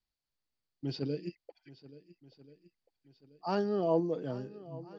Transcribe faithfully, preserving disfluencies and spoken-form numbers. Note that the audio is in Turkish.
Mesela ilk mesela ilk mesela ilk mesela aynen Allah yani